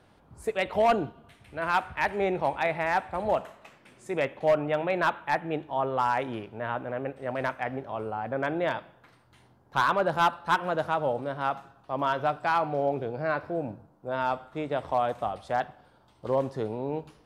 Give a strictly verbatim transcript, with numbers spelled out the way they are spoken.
สิบเอ็ดคนนะครับแอดมินของ ไอ แฮป ทั้งหมดสิบเอ็ดคนยังไม่นับแอดมินออนไลน์อีกนะครับดังนั้นยังไม่นับแอดมินออนไลน์ดังนั้นเนี่ยถามมาเถอะครับทักมาเถอะครับผมนะครับประมาณสักเก้าโมงถึงห้าทุ่มนะครับที่จะคอยตอบแชทรวมถึง